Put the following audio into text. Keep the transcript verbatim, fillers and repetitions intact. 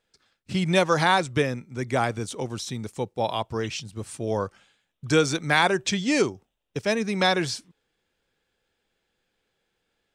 he never has been the guy that's overseen the football operations before. Does it matter to you? If anything matters